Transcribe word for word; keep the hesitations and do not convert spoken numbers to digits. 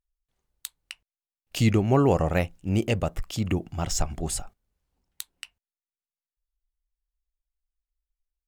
Kido moluorore ni e bath kido mar sambusa.